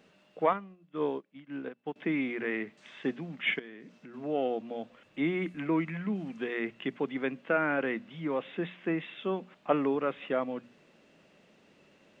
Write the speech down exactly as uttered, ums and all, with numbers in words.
Quando il potere seduce l'uomo e lo illude che può diventare Dio a se stesso, allora siamo